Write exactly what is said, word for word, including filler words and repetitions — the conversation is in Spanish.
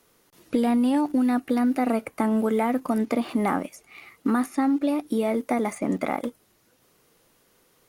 Planeó una planta rectangular con tres naves, más amplia y alta la central.